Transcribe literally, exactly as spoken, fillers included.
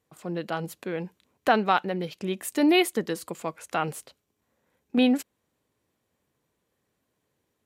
von de Tanzbühnen. Dann wart nämlich glicks de nächste Discofox tanzt. Min